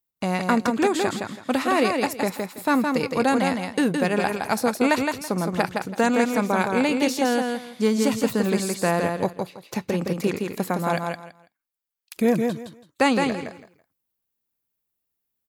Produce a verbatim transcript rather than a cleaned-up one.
eh, anti-pollution. Och det här är S P F femtio och den är uberlätt. Alltså lätt som en plätt. Den liksom bara lägger sig, ger jättefina lyster och täpper inte till för fem öre. Grymt. Den gillar jag.